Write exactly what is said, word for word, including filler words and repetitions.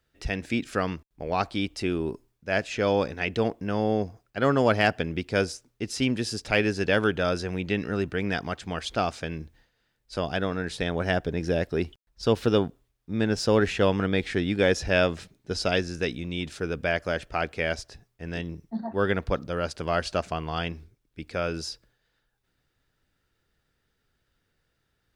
ten feet from Milwaukee to that show, and I don't know I don't know what happened, because it seemed just as tight as it ever does, and we didn't really bring that much more stuff, and so I don't understand what happened exactly. So for the Minnesota show, I'm going to make sure you guys have the sizes that you need for the Backlash podcast, and then uh-huh. we're going to put the rest of our stuff online, because